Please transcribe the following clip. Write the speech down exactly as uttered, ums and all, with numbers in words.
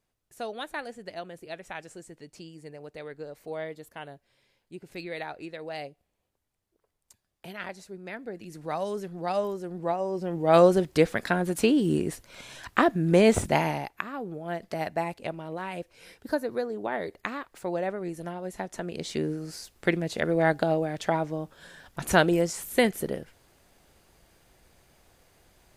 So once I listed the ailments, the other side just listed the T's and then what they were good for. Just kind of, you could figure it out either way. And I just remember these rows and rows and rows and rows of different kinds of teas. I miss that. I want that back in my life because it really worked. I, for whatever reason, I always have tummy issues pretty much everywhere I go, where I travel. My tummy is sensitive.